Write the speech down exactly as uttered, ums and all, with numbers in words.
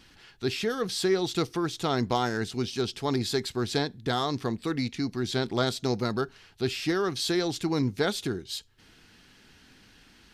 The share of sales to first-time buyers was just twenty-six percent, down from thirty-two percent last November. The share of sales to investors